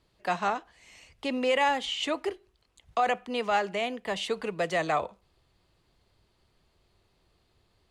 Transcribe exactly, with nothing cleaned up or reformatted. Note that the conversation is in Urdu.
کہا کہ میرا شکر اور اپنے والدین کا شکر بجا لاؤ۔